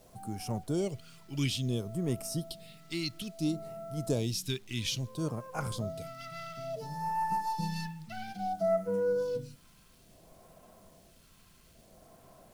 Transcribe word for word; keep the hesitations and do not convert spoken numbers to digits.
que chanteur, originaire du Mexique, et Touté, guitariste et chanteur argentin.